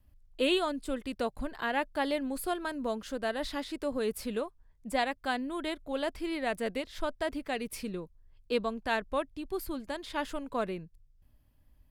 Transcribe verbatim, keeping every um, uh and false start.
এই অঞ্চলটি তখন আরাক্কালের মুসলমান বংশ দ্বারা শাসিত হয়েছিল, যারা কান্নুরের কোলাথিরি রাজাদের স্বত্বাধিকারী ছিল এবং তারপর টিপু সুলতান শাসন করেন।